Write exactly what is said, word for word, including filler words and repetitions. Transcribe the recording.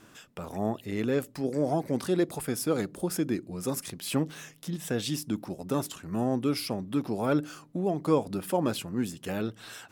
Parents et élèves pourront rencontrer les professeurs et procéder aux inscriptions, qu'il s'agisse de cours d'instruments, de chant, de chorale ou encore de formation musicale.